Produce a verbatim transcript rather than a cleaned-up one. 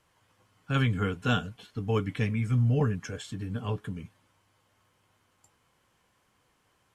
Having heard that, the boy became even more interested in alchemy.